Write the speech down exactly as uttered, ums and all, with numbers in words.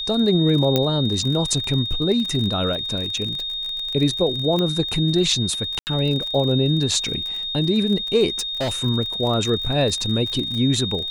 Standing room on land is not a complete indirect agent. It is but one of the conditions for carrying on an industry, and even it often requires repairs to make it usable.